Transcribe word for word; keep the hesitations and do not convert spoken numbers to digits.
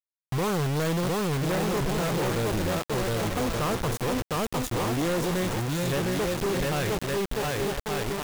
মই অনলাইনত মই অনলাইনত এটা অৰ্ডাৰ দিলা তাৰ পাছত তাৰ পাছত উলিয়াই জনে লেপটপটো দেখাই দেখাই